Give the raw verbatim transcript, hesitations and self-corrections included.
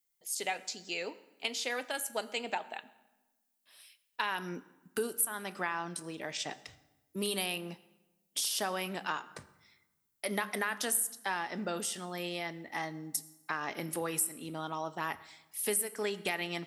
stood out to you, and share with us one thing about them. Um, boots on the ground leadership, meaning showing up, not, not just uh, emotionally and, and uh, in voice and email and all of that, physically getting in